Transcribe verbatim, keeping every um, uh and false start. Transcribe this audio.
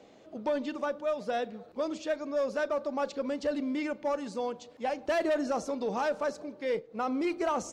O bandido vai pro Eusébio. Quando chega no Eusébio, automaticamente ele migra para o Horizonte. E a interiorização do raio faz com que, na migração